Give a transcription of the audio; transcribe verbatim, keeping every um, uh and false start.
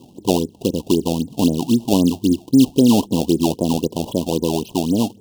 Projekt keretében, amely Izland és Liechtenstein mostanában támogatásához valósulnak,